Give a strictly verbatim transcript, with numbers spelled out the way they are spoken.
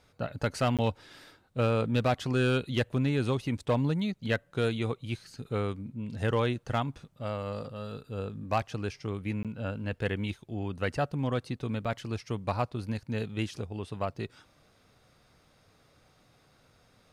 Так, так само е, ми бачили, як вони є зовсім втомлені, як його, їх е, герой Трамп е, е, бачили, що він не переміг у двадцятому році, то ми бачили, що багато з них не вийшли голосувати